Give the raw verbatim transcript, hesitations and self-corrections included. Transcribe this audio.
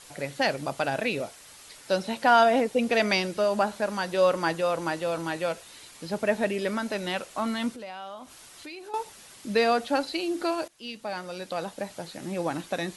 crecer, va para arriba. Entonces cada vez ese incremento va a ser mayor, mayor, mayor, mayor. Entonces es preferible mantener a un empleado fijo de ocho a cinco y pagándole todas las prestaciones y bueno, estar en